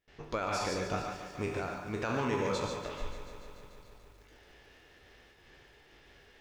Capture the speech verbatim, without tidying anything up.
askeleita, mitä, mitä moni voisi ottaa.